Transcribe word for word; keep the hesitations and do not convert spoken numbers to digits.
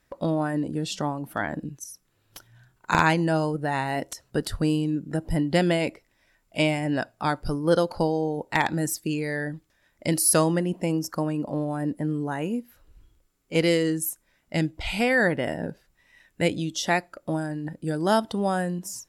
on your strong friends. I know that between the pandemic and our political atmosphere and so many things going on in life, it is imperative that you check on your loved ones